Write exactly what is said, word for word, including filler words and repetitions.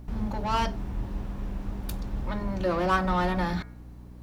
ก็ว่ามันเหลือเวลาน้อยแล้วนะ